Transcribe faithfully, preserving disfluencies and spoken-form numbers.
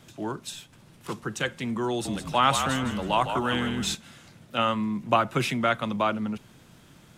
sports, for protecting girls in the classroom, in the locker rooms, um, by pushing back on the Biden administration.